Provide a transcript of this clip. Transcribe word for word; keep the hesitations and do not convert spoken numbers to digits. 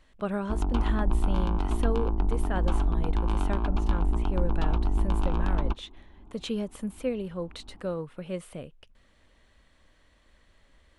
but her husband had seemed so dissatisfied with the circumstances hereabout since their marriage that she had sincerely hoped to go for his sake.